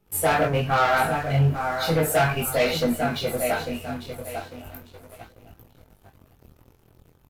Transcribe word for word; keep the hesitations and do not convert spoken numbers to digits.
Sagamihara and Chigasaki stations in Chigasaki.